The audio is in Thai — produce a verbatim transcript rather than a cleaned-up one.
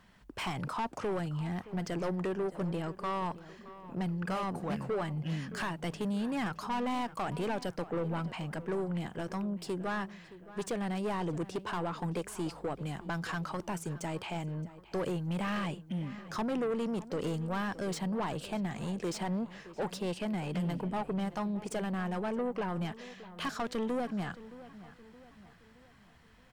แผนครอบครัวอย่างเงี้ยมันจะล้มด้วยลูกคนเดียวก็มันก็ไม่ควรค่ะแต่ทีนี้เนี่ยข้อแรกก่อนที่เราจะตกลงวางแผนกับลูกเนี่ยเราต้องคิดว่าวิจารณญาณหรือวุฒิภาวะของเด็กสี่ขวบเนี่ยบางครั้งเขาตัดสินใจแทนตัวเองไม่ได้เขาไม่รู้ลิมิตตัวเองว่าเออฉันไหวแค่ไหนหรือฉันโอเคแค่ไหนดังนั้นคุณพ่อคุณแม่ต้องพิจารณาแล้วว่าลูกเราเนี่ยถ้าเขาจะเลือกเนี่ย